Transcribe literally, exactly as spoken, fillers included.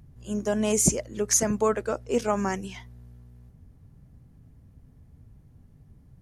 Indonesia, Luxemburgo y Rumania.